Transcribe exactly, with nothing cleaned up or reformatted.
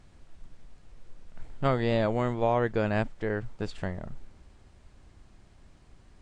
Oh yeah, we're in water gun after this trainer.